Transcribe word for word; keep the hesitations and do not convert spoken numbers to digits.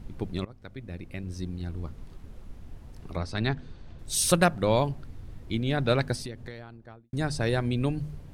pupnya luwak tapi dari enzimnya luwak. Rasanya sedap dong. Ini adalah kesekian kalinya saya minum